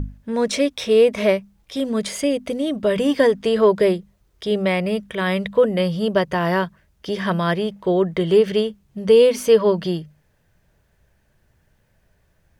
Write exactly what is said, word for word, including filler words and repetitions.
मुझे खेद है कि मुझसे इतनी बड़ी गलती हो गई कि मैंने क्लाइंट को नहीं बताया कि हमारी कोड डिलीवरी देर से होगी।